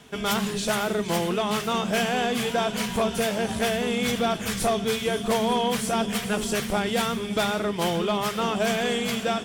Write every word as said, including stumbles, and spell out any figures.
محشر مولانا حیدر فاتح خیبر ساقی کوثر نفس پیامبر مولانا حیدر